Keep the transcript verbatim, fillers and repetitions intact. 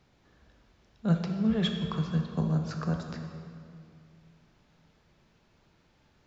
А ты можешь показать баланс карты?